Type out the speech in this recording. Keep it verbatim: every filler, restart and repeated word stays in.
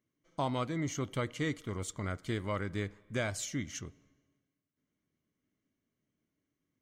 آماده می شد تا کیک درست کند که وارد دستشویی شد.